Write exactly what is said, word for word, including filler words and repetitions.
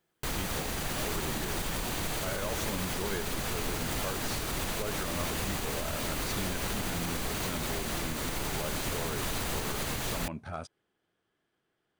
people over the years. I also enjoy it because it imparts pleasure on other people. I've seen it even, for example, in people's life stories, or someone passed